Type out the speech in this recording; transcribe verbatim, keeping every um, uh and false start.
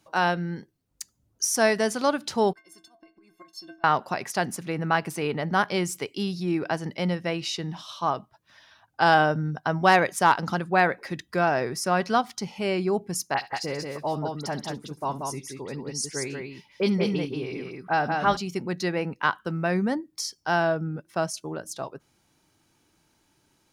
Um, so there's a lot of talk. It's a topic we've written about quite extensively in the magazine, and that is the E U as an innovation hub, um, and where it's at and kind of where it could go. So I'd love to hear your perspective on, on the potential for the pharmaceutical industry in the, in the E U. Um, um, how do you think we're doing at the moment? Um, first of all, let's start with